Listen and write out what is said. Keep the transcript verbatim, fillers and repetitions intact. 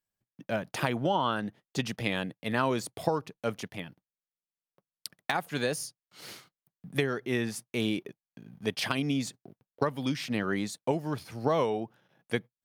uh, Taiwan to Japan and now is part of Japan. After this, there is a the Chinese revolutionaries overthrow the